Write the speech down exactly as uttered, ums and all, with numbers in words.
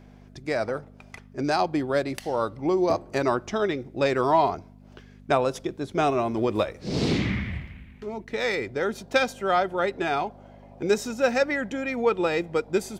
together, and that'll be ready for our glue up and our turning later on. Now let's get this mounted on the wood lathe. Okay, there's a test drive right now, and this is a heavier duty wood lathe, but this is